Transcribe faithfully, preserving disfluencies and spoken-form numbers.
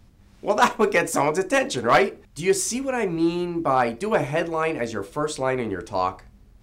Well, that would get someone's attention, right? Do you see what I mean by do a headline as your first line in your talk?